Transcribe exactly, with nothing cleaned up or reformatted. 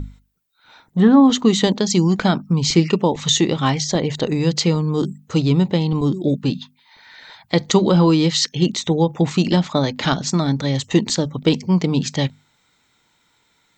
Hvidovre skulle i søndags i udkampen i Silkeborg forsøge at rejse sig efter øretæven mod, på hjemmebane mod O B. At to af H I F's helt store profiler, Frederik Carlsen og Andreas Pynt, sad på bænken det meste af